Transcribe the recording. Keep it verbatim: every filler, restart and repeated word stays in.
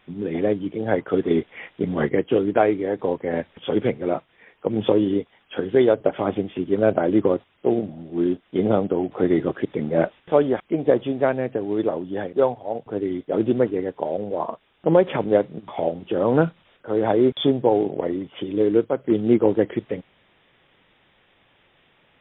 五厘咧已經係佢哋認為嘅最低嘅一個嘅水平㗎啦。咁所以除非有突發性事件咧，但係呢個都唔會影響到佢哋個決定嘅。所以經濟專家咧就會留意係央行佢哋有啲乜嘢嘅講話。咁喺尋日行長咧，佢喺宣布維持利率不變呢個嘅決定。